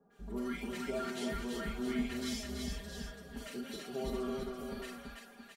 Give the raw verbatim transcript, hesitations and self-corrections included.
Breathe, breathe, breathe, breathe, breathe.